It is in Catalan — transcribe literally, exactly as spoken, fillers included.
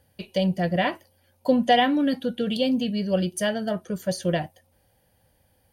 projecte integrat comptarà amb una tutoria individualitzada del professorat.